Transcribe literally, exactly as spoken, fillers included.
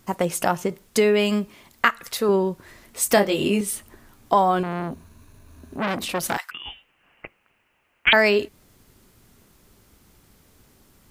Have they started doing actual studies on menstrual cycle? Very